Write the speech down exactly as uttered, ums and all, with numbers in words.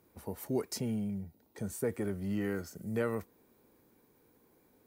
for fourteen consecutive years, never